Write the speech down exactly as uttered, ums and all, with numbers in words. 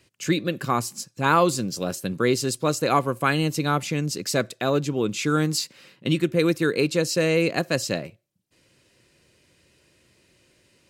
Treatment costs thousands less than braces, plus they offer financing options, accept eligible insurance, and you could pay with your H S A, F S A.